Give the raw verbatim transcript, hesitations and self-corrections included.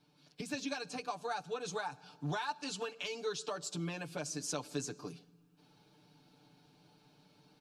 He says you got to take off wrath. What is wrath? Wrath is when anger starts to manifest itself physically.